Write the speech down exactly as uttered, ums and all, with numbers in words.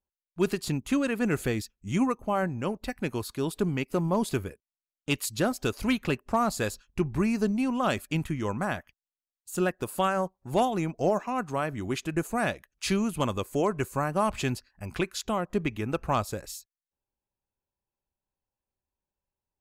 With its intuitive interface, you require no technical skills to make the most of it. It's just a three-click process to breathe a new life into your Mac. Select the file, volume, or hard drive you wish to defrag. Choose one of the four defrag options and click Start to begin the process.